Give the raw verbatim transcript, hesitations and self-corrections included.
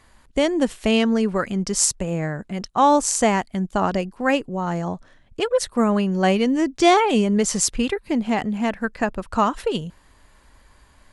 Then the family were in despair, and all sat and thought a great while. It was growing late in the day, and Missus Peterkin hadn't had her cup of coffee.